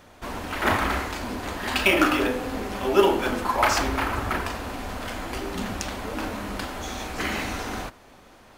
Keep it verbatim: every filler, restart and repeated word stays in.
can get a little bit of crossing.